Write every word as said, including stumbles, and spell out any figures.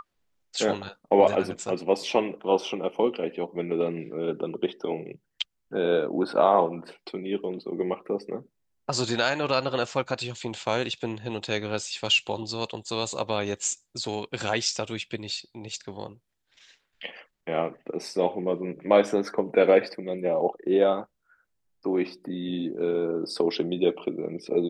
Das ist schon Ja, eine aber sehr also, lange Zeit. also was schon, was schon erfolgreich, auch wenn du dann, äh, dann Richtung äh, U S A und Turniere und so gemacht hast, ne? Also den einen oder anderen Erfolg hatte ich auf jeden Fall. Ich bin hin und her gereist, ich war sponsort und sowas, aber jetzt so reich dadurch bin ich nicht geworden. Ja, das ist auch immer so, ein- meistens kommt der Reichtum dann ja auch eher durch die äh, Social Media Präsenz. Also